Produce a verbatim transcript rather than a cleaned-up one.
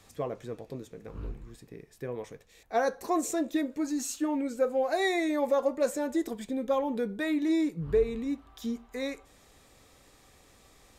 l'histoire la plus importante de SmackDown. Donc du coup, c'était vraiment chouette. À la trente-cinquième position, nous avons... Hey, on va replacer un titre puisque nous parlons de Bayley. Bayley qui est...